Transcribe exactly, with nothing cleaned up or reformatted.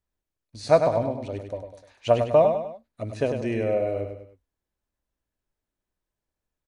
Ça, apparemment, j'arrive pas. J'arrive pas à me faire des, euh,